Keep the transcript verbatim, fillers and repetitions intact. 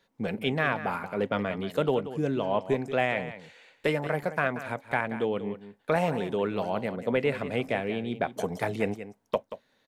เหมือนไอ้หน้าบากอะไรประมาณนี้ก็โดนเพื่อนล้อเพื่อนแกล้งแต่อย่างไรก็ตามครับการโดนแกล้งหรือโดนล้อเนี่ยมันก็ไม่ได้ทำให้แกรี่นี่แบบผลการเรียนตก